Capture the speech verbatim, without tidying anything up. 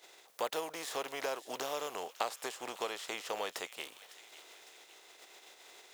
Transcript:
পাটাউডি শর্মিলার উদাহরণও আসতে শুরু করে সেই সময় থেকেই।